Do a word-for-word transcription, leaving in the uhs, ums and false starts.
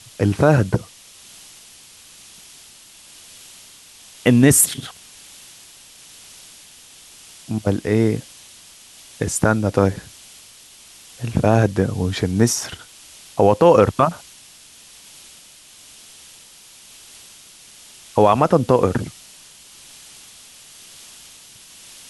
الفهد. النسر. امال ايه؟ استنى طيب. الفهد ومش النسر. هو طائر صح؟ هو عامة طائر.